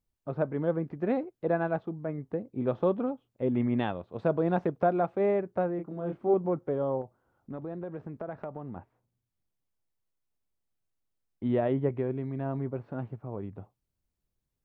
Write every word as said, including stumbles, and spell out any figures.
O sea, primero veintitrés eran a la sub veinte y los otros eliminados. O sea, podían aceptar la oferta de como del fútbol, pero no podían representar a Japón más. Y ahí ya quedó eliminado mi personaje favorito.